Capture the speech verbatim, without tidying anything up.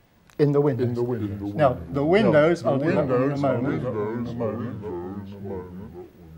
In the windows. In the windows. Now, the windows, no, I'll the do windows, that in a moment.